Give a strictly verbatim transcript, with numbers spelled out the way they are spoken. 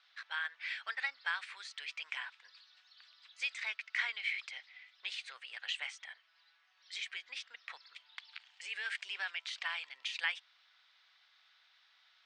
Bahn und rennt barfuß durch den Garten. Sie trägt keine Hüte, nicht so wie ihre Schwestern. Sie spielt nicht mit Puppen. Sie wirft lieber mit Steinen, schleicht